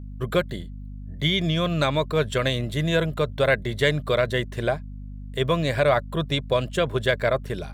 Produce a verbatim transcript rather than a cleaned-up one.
ଦୁର୍ଗଟି D ନିଓନ ନାମକ ଜଣେ ଇଞ୍ଜିନିୟରଙ୍କ ଦ୍ୱାରା ଡିଜାଇନ୍ କରାଯାଇଥିଲା ଏବଂ ଏହାର ଆକୃତି ପଞ୍ଚଭୁଜାକାର ଥିଲା ।